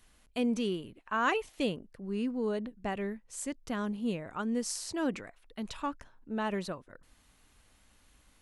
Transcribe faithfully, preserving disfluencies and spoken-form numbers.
Indeed, I think we would better sit down here on this snowdrift and talk matters over.